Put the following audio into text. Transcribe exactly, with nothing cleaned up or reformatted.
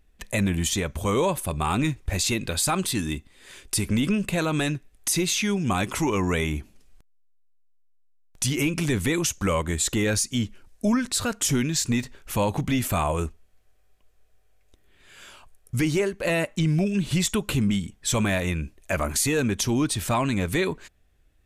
analysere prøver fra mange patienter samtidig. Teknikken kalder man Tissue Microarray. De enkelte vævsblokke skæres i ultratynde snit for at kunne blive farvet. Ved hjælp af immunhistokemi, som er en avanceret metode til farvning af væv,